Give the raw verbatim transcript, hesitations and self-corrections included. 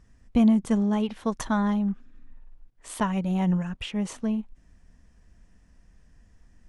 Been a delightful time, sighed Anne rapturously.